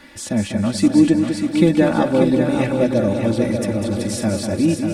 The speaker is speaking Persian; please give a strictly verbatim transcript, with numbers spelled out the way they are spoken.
سرشناسی بود که در اوایل مهر و در آغاز اعتراضات سراسری